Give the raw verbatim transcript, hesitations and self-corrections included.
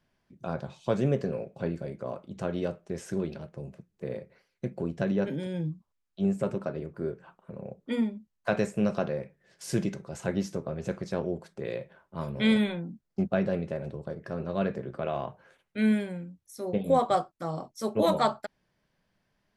あ、だ初めての海外がイタリアってすごいなと思って、結構イタリアっうてんインスタとかでよく、あの、うん。うん。地下鉄の中でスリとか詐欺師とかめちゃくちゃ多くて、あうの、ん。心配だみたいな動画が流れてるから、うん。そう、怖スペイン、かった。そう、怖かロった。